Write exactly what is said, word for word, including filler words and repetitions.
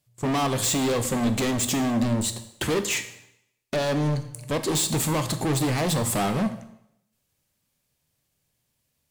voormalig C E O van de game streamingdienst Twitch. Um, wat is de verwachte koers die hij zal varen?